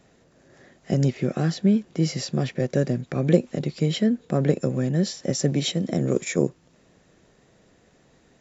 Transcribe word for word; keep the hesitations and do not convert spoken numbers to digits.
and if you ask me this is much better than public education public awareness exhibitions and roadshows